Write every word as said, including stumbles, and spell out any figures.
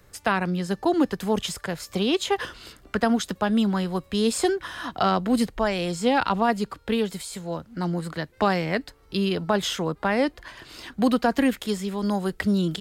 старым языком. Это творческая встреча, потому что помимо его песен э, будет поэзия. А Вадик, прежде всего, на мой взгляд, поэт и большой поэт. Будут отрывки из его новой книги.